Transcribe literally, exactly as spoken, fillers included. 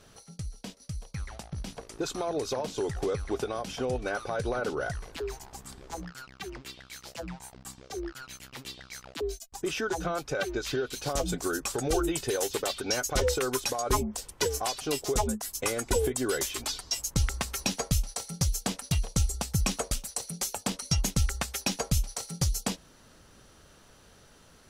This model is also equipped with an optional Knapheide ladder rack. Be sure to contact us here at the Thompson Group for more details about the Knapheide service body, its optional equipment, and configurations.